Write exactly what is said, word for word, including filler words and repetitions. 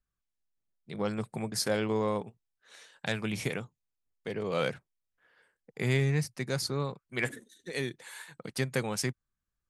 Igual no es como que sea algo, algo ligero. Pero a ver, en este caso, mira, el ochenta coma seis por ciento